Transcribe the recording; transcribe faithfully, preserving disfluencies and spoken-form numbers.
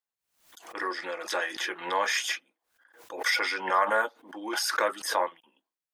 Różne rodzaje ciemności, poprzerzynane błyskawicami.